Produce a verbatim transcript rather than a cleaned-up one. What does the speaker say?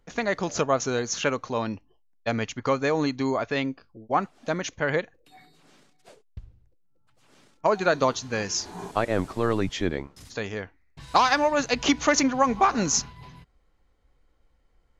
I think I could survive the Shadow Clone damage because they only do, I think, one damage per hit. How did I dodge this? I am clearly cheating. Stay here. Oh, I'm always- I keep pressing the wrong buttons!